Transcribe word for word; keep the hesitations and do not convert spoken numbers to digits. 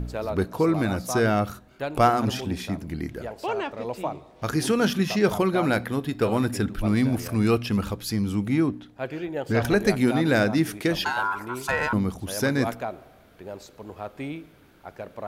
בכל מנצח פעם שלישית גלידה. החיסון השלישי יכול גם להקנות יתרון אצל פנויים ופנויות שמחפשים זוגיות. בהחלט הגיוני להעדיף קשר או מחוסנת